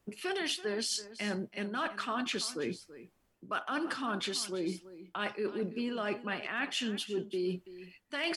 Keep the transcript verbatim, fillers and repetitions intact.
finish this and, and not consciously, but unconsciously, I, it would be like my actions would be, thanks